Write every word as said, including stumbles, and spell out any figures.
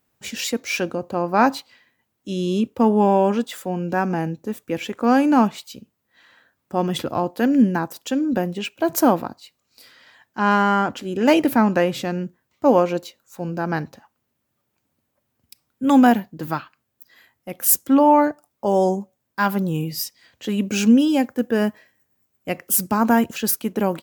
Musisz się przygotować i położyć fundamenty w pierwszej kolejności. Pomyśl o tym, nad czym będziesz pracować. A, czyli lay the foundation, położyć fundamenty. Numer dwa. Explore all avenues, czyli brzmi jak gdyby jak zbadaj wszystkie drogi.